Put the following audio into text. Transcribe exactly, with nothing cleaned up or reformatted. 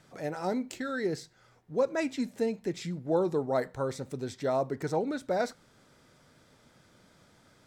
And I'm curious, what made you think that you were the right person for this job? Because Ole Miss basketball